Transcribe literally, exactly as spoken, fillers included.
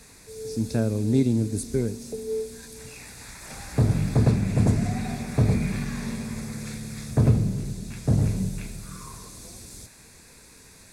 It's entitled Meeting of the Spirits.